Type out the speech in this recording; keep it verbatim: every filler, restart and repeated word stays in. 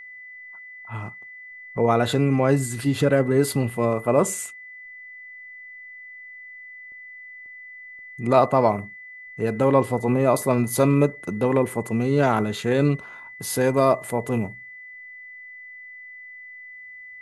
ها. هو علشان المعز فيه شارع باسمه فخلاص. لا طبعا. هي الدولة الفاطمية أصلا اتسمت الدولة الفاطمية علشان السيدة فاطمة.